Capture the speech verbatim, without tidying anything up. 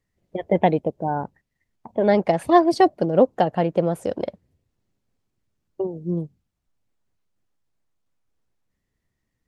やってたりとか、あとなんかサーフショップのロッカー借りてますよね。うんうん。